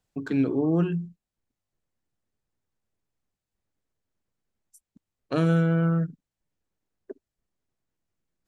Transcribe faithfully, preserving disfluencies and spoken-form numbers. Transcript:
ممكن نقول آه